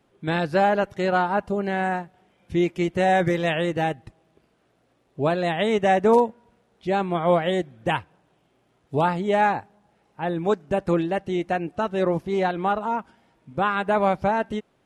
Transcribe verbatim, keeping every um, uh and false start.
ما زالت قراءتنا في كتاب العدد، والعدد جمع عدة، وهي المدة التي تنتظر فيها المرأة بعد وفاة